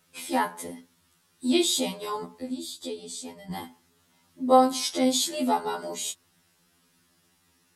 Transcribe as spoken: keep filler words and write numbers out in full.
Kwiaty. Jesienią liście jesienne. Bądź szczęśliwa, mamuś.